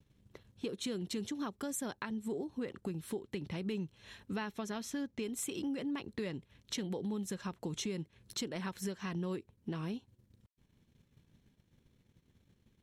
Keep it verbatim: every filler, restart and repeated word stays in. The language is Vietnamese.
Hiệu trưởng trường Trung học cơ sở An Vũ, huyện Quỳnh Phụ, tỉnh Thái Bình và Phó giáo sư tiến sĩ Nguyễn Mạnh Tuyển, trưởng bộ môn Dược học cổ truyền, Trường Đại học Dược Hà Nội nói: